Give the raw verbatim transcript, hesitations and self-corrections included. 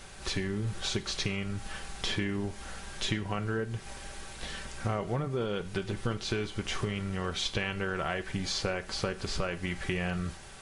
two, sixteen, two, two hundred. Uh, one of the, the differences between your standard I P sec site-to-site V P N